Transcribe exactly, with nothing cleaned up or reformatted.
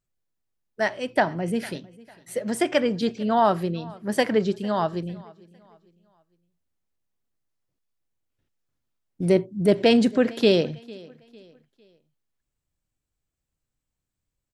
É, então, mas enfim. Se- Você acredita em OVNI? Você acredita em OVNI? De- depende por quê.